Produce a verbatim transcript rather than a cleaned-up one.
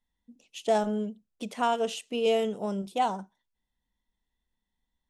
ähm, Gitarre spielen und ja.